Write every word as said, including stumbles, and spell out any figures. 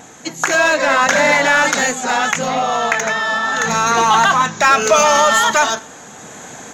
Gioca della stessa zona, la fatta apposta.